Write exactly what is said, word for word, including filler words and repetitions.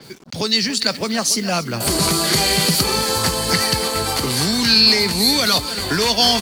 Prenez juste la première syllabe. Voulez-vous? Alors, Laurent...